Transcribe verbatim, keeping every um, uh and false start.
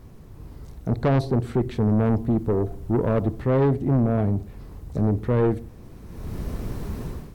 and constant friction among people who are depraved in mind and depraved